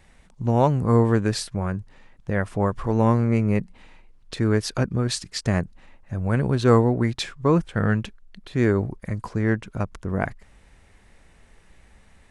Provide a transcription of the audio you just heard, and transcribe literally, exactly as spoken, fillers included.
long over this one, therefore prolonging it to its utmost extent, and when it was over, we t- both turned to and cleared up the wreck.